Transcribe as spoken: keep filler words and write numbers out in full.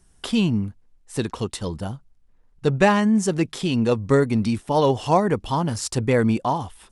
"King," said Clotilda, "the bands of the King of Burgundy follow hard upon us to bear me off.